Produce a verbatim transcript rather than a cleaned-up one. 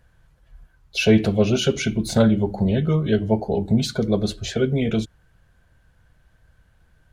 "Trzej towarzysze przykucnęli wokół niego, jak wokół ogniska dla bezpośredniej rozrywki."